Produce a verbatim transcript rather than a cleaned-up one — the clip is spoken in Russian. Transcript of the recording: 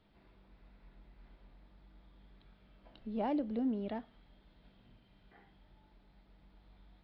я люблю мира